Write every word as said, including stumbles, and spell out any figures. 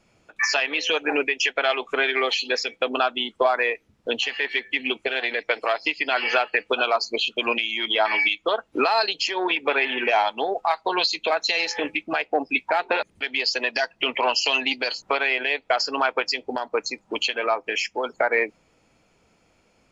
S-a emis ordinul de începere a lucrărilor și de săptămâna viitoare încep efectiv lucrările pentru a fi finalizate până la sfârșitul lunii iulie anul viitor. La liceul Ibrăileanu, acolo situația este un pic mai complicată. Trebuie să ne dea câte un tronson liber fără elevi ca să nu mai pățim cum am pățit cu celelalte școli care